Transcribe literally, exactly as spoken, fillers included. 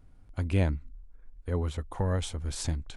Again, there was a chorus of assent.